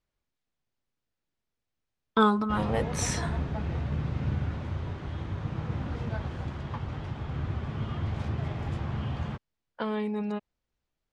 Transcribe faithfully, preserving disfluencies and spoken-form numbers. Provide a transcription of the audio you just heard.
Aldım, evet. Aynen öyle.